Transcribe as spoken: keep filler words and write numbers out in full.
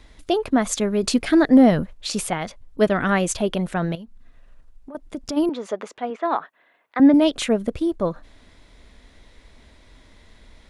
"Think, Master Ridd, you cannot know," she said, with her eyes taken from me, "what the dangers of this place are, and the nature of the people.